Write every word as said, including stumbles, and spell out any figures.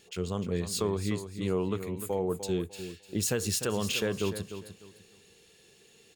aren't we? So he's, you know, looking forward to. He says he's still on schedule to